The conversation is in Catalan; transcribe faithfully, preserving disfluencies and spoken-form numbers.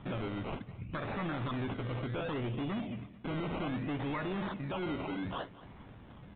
Persones amb discapacitat auditiva que no són usuàries d'audiòfons.